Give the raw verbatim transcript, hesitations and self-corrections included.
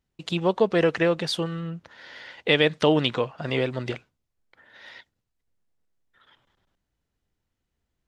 Me equivoco, pero creo que es un evento único a nivel mundial.